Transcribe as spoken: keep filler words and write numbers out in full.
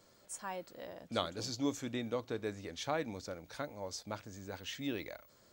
Zeit äh, zu Nein, tun. Das ist nur für den Doktor, der sich entscheiden muss, dann im Krankenhaus macht es die Sache schwieriger.